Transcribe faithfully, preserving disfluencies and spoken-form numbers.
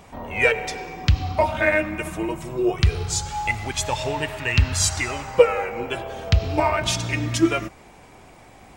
Yet, a handful of warriors, in which the holy flames still burned, marched into the